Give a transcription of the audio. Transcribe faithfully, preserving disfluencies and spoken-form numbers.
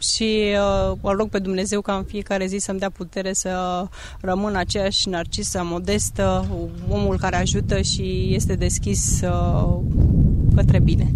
Și îl rog pe Dumnezeu ca în fiecare zi să-mi dea putere să rămân aceeași Narcisa modestă, omul care ajută și este deschis către bine.